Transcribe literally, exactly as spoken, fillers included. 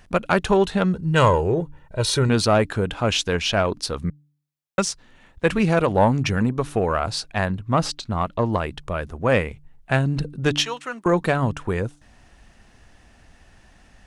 But I told him no, as soon as I could hush their shouts of us, that we had a long journey before us, and must not alight by the way. And the children broke out with,